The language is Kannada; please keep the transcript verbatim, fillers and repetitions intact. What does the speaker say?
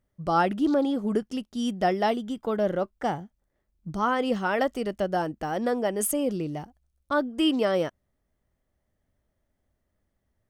ಬಾಡ್ಗಿ ಮನಿ ಹುಡಕ್ಲಿಕ್ಕಿ ದಳ್ಳಾಳಿಗಿ ಕೊಡ ರೊಕ್ಕಾ ಭಾರೀ ಹಾಳತಿರತದ ಅಂತ ನಂಗ್ ಅನಸೇ ಇರ್ಲಿಲ್ಲ. ಅಗ್ದೀ ನ್ಯಾಯ!